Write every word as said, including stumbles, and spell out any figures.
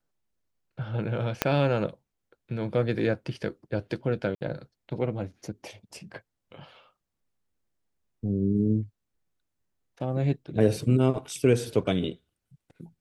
あの、サウナの、のおかげでやってきた、やってこれたみたいなところまで行っちゃってるっていうか、うーん。サウナヘッドあ、いや、で、そんなストレスとかに